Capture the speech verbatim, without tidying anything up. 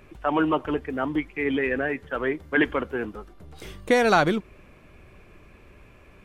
தமிழ் மக்களுக்கு நம்பிக்கை இல்லை என இச்சபை வெளிப்படுத்துகின்றது. கேரளாவில்